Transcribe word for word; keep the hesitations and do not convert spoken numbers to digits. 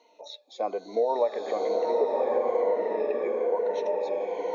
sounded more like a drunken tuba player than an orchestra's.